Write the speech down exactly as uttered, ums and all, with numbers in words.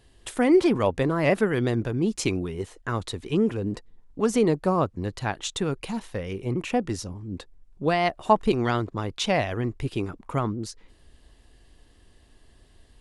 friendly robin I ever remember meeting with, out of England, was in a garden attached to a cafe in Trebizond, where, hopping round my chair and picking up crumbs,